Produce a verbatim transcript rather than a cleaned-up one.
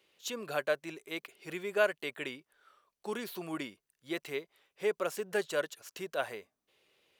पश्चिम घाटातील एक हिरवीगार टेकडी कुरीसुमुडी येथे हे प्रसिद्ध चर्च स्थित आहे.